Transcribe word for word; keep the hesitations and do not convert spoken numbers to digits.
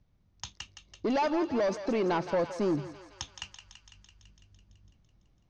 eleven plus three na fourteen.